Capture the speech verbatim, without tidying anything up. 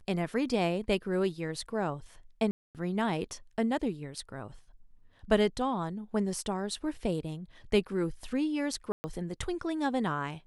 In every day they grew a year's growth, and every night another year's growth. But at dawn, when the stars were fading, they grew three years' growth in the twinkling of an eye.